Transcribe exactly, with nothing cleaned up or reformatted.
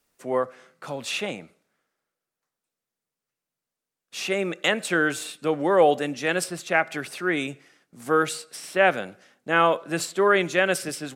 for called shame. Shame enters the world in Genesis chapter three, verse seven. Now, this story in Genesis is